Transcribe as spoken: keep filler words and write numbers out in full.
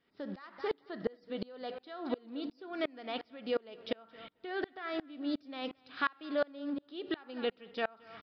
So that's it for this video lecture. We'll meet soon in the next video lecture. Till the time we meet next, happy learning, keep loving literature.